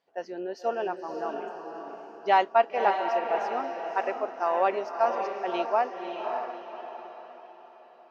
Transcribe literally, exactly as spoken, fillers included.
No es solo en la fauna húmeda. Ya el Parque de la Conservación ha reportado varios casos, al igual